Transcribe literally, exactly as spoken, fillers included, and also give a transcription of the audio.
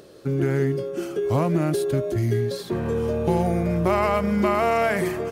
A masterpiece. Oh my, my.